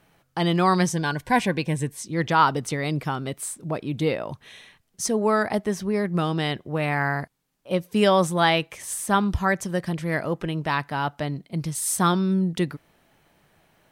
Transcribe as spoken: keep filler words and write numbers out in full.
an enormous amount of pressure because it's your job, it's your income, it's what you do. So we're at this weird moment where it feels like some parts of the country are opening back up and, and to some degree